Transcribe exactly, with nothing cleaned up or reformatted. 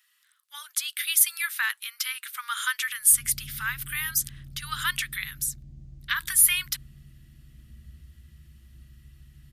while decreasing your fat intake from one hundred sixty-five grams to one hundred grams. At the same time,